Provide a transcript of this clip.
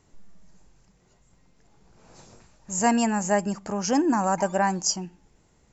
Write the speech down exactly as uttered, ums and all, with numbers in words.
замена задних пружин на лада гранте